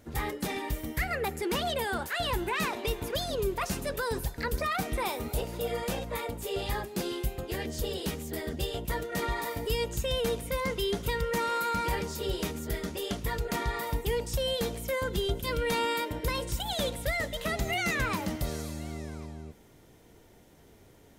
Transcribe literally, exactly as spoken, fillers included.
Planted. I'm a tomato. I am red between vegetables. I'm planted. If you eat plenty of me, your cheeks will become red. Your cheeks will become red. Your cheeks will become red. Your cheeks will become red. My cheeks will become red.